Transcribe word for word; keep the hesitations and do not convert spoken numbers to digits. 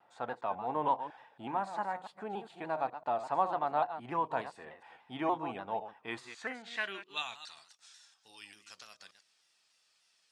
されたものの、今更聞くに聞けなかったさまざまな医療体制、医療分野のエッセンシャルワーカーという方々に